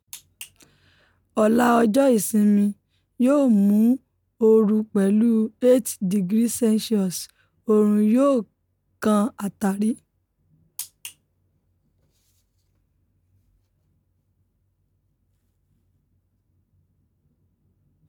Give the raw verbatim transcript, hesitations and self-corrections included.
Ọ̀la ọjọ́ Ìsinmi yóò mú ooru pẹ̀lú eight degrees Celsius, oòrùn yóò kan àtàrí.